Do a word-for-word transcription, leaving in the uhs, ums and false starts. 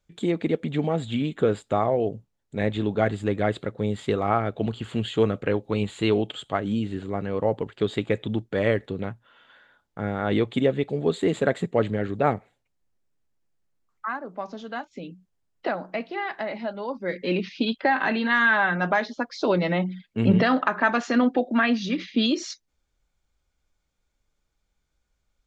que eu queria pedir umas dicas, tal, né, de lugares legais para conhecer lá, como que funciona para eu conhecer outros países lá na Europa, porque eu sei que é tudo perto, né? Aí eu queria ver com você. Será que você pode me ajudar? Claro, posso ajudar sim. Então, é que a, a Hanover, ele fica ali na, na Baixa Saxônia, né? Uhum. Então, acaba sendo um pouco mais difícil